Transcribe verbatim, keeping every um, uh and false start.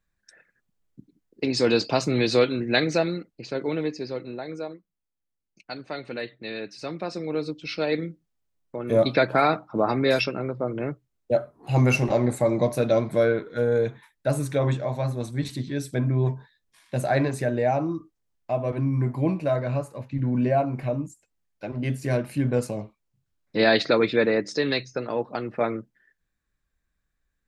Ich sollte es passen. Wir sollten langsam, ich sage ohne Witz, wir sollten langsam anfangen, vielleicht eine Zusammenfassung oder so zu schreiben von Ja, I K K, aber haben wir ja schon angefangen, ne? ja, haben wir schon angefangen, Gott sei Dank, weil äh, das ist, glaube ich, auch was, was wichtig ist, wenn du, das eine ist ja Lernen, aber wenn du eine Grundlage hast, auf die du lernen kannst, dann geht es dir halt viel besser. Ja, ich glaube, ich werde jetzt demnächst dann auch anfangen,